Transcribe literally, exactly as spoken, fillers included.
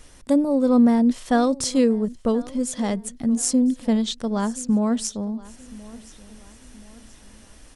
Then the little man fell to with both his heads and soon finished the last morsel.